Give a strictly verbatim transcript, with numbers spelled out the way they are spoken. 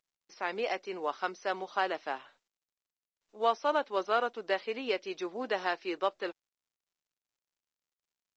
تسعمائة وخمسة مخالفة. واصلت وزارة الداخلية جهودها في ضبط